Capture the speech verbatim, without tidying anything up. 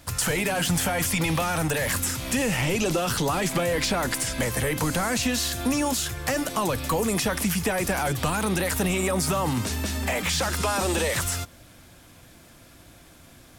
tweeduizend vijftien in Barendrecht. De hele dag live bij Exact. Met reportages, nieuws en alle koningsactiviteiten uit Barendrecht en Heerjansdam. Exact Barendrecht.